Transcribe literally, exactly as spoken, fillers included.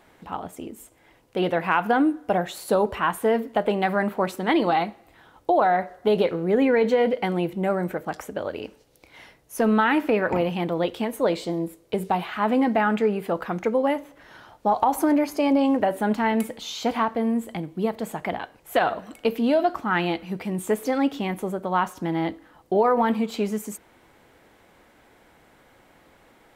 policies. They either have them, but are so passive that they never enforce them anyway, or they get really rigid and leave no room for flexibility. So my favorite way to handle late cancellations is by having a boundary you feel comfortable with, while also understanding that sometimes shit happens and we have to suck it up. So if you have a client who consistently cancels at the last minute, or one who chooses to